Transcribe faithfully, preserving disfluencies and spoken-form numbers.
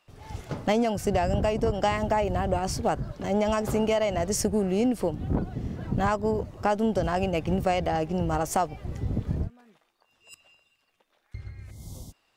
nanyang sida kan kai to ngai ngai na do asupat nanyang ak singere na ti school uniform na aku kadum to na gin yakin faida gin marasab